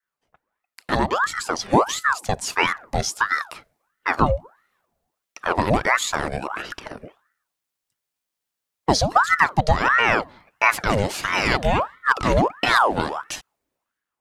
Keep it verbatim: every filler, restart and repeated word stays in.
Allerdings ist das höchstens der zweitbeste Weg. Also, aber eine Aussage gemacht haben. Versuchen Sie doch bitte einmal auf eine Frage mit einem Ja-Wort.